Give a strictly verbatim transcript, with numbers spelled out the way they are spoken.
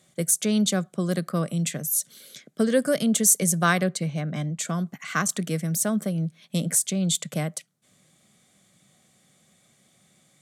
the exchange of political interests. Political interest is vital to him, and Trump has to give him something in exchange to get